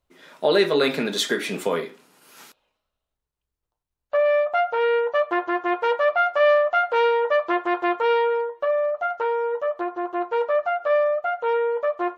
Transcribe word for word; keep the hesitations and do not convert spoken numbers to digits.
I'll leave a link in the description for you.